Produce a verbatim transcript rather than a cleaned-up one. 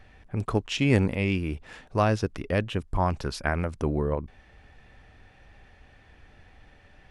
and Colchian Aea lies at the edge of Pontus and of the world.